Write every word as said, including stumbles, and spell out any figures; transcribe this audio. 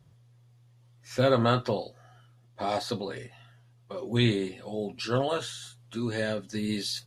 Sentimental, possibly, but we, old journalists, do have these